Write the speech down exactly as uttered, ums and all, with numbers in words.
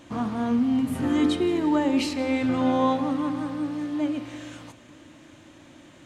此去为谁落泪？